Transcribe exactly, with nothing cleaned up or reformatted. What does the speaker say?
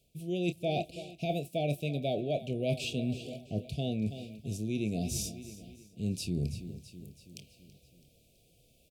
really thought, haven't thought a thing about what direction our tongue is leading us into.